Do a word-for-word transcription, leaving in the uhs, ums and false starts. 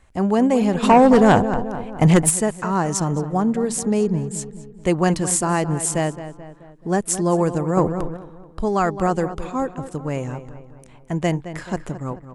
And when they had hauled it up, and had set eyes on the wondrous maidens, they went aside and said, "Let's lower the rope, pull our brother part of the way up, and then cut the rope."